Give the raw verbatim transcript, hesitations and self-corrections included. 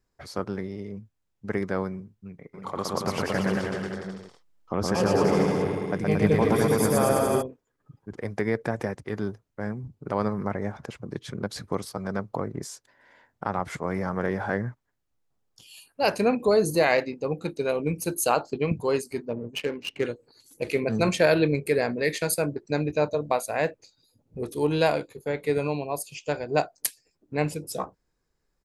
حصل لي بريك داون. خلاص ما اقدرش اكمل. خلاص يا شباب، هتجيلي برضه الانتاجيه بتاعتي هتقل، فاهم؟ لو انا ما ريحتش، ما اديتش لنفسي فرصه ان انام كويس، العب شويه، اعمل اي حاجه. لا، تنام كويس دي عادي. انت ممكن تنام، لو نمت ست ساعات في اليوم كويس جدا، مفيش اي مشكله. لكن ما مم. تنامش اقل من كده. يعني ما تلاقيش مثلا بتنام لي تلات اربع ساعات وتقول لا كفايه كده نوم انا اصحى اشتغل. لا، نام ست ساعات.